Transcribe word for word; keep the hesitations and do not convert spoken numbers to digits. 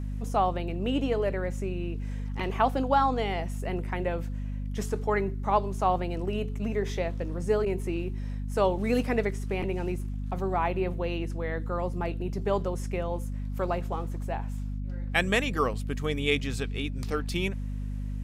solving and media literacy and health and wellness and kind of just supporting problem solving and lead leadership and resiliency. So really kind of expanding on these a variety of ways where girls might need to build those skills for lifelong success. And many girls between the ages of eight and thirteen